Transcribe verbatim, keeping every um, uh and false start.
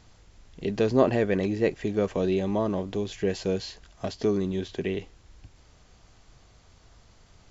IT does not have an exact figure for the amount of those dresses are still in use today